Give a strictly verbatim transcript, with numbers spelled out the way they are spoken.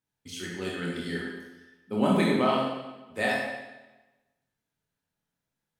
streak later in the year. The one thing about that